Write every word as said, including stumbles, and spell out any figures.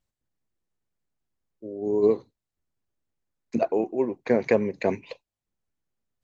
و لا، قول، كمل كمل كمل.